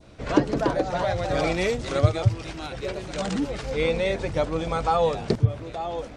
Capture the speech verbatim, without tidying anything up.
Yang ini berapa? Ini tiga puluh lima tahun, dua puluh tahun.